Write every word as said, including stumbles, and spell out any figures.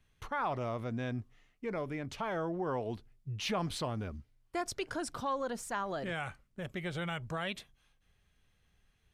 proud of, and then, you know, the entire world jumps on them. That's because call it a salad. Yeah, because they're not bright.